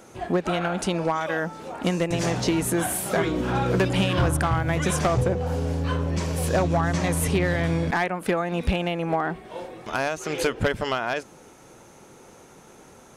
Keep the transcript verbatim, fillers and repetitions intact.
with the anointing water in the name of Jesus. Um, the pain was gone. I just felt a, a warmness here, and I don't feel any pain anymore. I asked him to pray for my eyes.